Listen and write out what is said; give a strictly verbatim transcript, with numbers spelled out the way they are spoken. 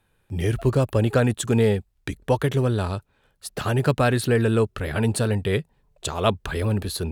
నేర్పుగా పని కానిచ్చుకునే పిక్పాకెట్ల వల్ల స్థానిక పారిస్ రైళ్లలో ప్రయాణించాలంటే చాలా భయమనిపిస్తుంది.